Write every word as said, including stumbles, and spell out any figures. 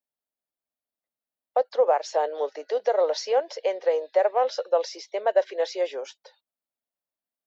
Pot trobar-se en multitud de relacions entre intervals del sistema d'afinació just.